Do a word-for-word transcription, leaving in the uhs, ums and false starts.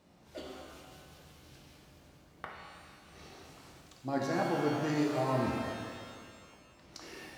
My example would be, um,